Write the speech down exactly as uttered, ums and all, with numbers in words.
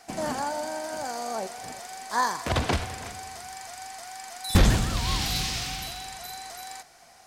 Ôi. À.